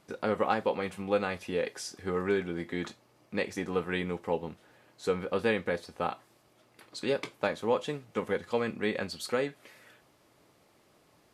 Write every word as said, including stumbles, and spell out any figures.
However, I bought mine from Lin I T X, who are really, really good. Next day delivery, no problem. So I was very impressed with that. So yep, thanks for watching. Don't forget to comment, rate and subscribe.